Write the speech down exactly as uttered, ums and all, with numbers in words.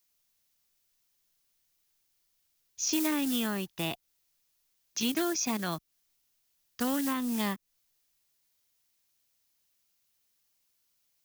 市内において自動車の盗難が